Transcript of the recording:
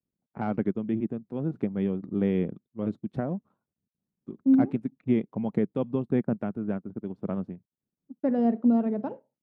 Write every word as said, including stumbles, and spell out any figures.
al reggaetón viejito entonces, que medio le, lo has escuchado. Tú- ¿A Ujú. quién te- que- como que top dos de cantantes de antes que te gustaran así? Pero de, como de reggaetón.